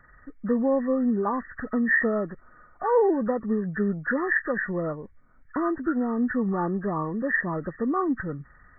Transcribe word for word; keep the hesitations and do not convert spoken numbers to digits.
The Wolverine laughed and said, "Oh, that will do just as well," and began to run down the side of the mountain.